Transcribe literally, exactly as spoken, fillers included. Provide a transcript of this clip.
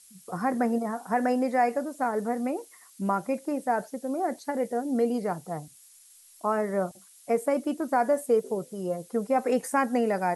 हर महीने ह हर महीने जाएगा तो साल भर में मार्केट के हिसाब से तुम्हें अच्छा रिटर्न मिल ही जाता है। और एसआईपी तो ज़्यादा सेफ होती है क्योंकि आप एक साथ नहीं लगा